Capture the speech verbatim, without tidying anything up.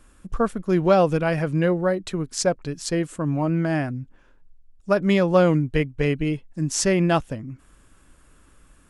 perfectly well that I have no right to accept it save from one man. Let me alone, big baby, and say nothing."